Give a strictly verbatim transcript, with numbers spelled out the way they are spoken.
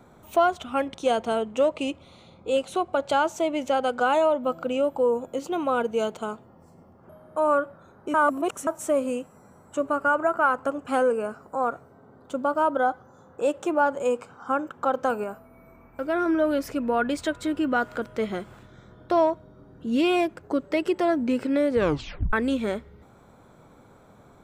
First Hunt किया था, जो कि एक सौ पचास से भी ज़्यादा गाय और बकरियों को इसने मार दिया था। और इस बात से ही चुपाकाब्रा का आतंक फैल गया और चुपाकाब्रा एक के बाद एक हंट करता गया। अगर हम लोग इसकी बॉडी स्ट्रक्चर की बात करते हैं तो ये एक कुत्ते की तरह दिखने वाली प्राणी है।